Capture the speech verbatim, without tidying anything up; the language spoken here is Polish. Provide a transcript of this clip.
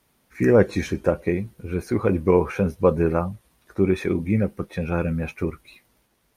Chwila ciszy takiej, że słychać było chrzęst badyla, który się ugina pod ciężarem jaszczurki.